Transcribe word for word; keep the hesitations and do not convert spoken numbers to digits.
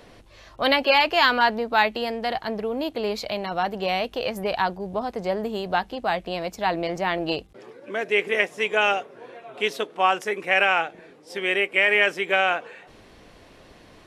उन्होंने कहा कि आम आदमी पार्टी अंदर अंदरूनी कलेश इन्ना वध गया है कि इसके आगू बहुत जल्द ही बाकी पार्टियों में रल मिल जाएंगे। मैं देख रहा सीगा कि सुखपाल सिंह खैरा सवेरे कह रहा सीगा